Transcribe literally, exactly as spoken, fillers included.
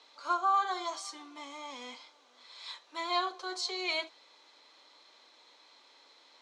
心休め目を閉じ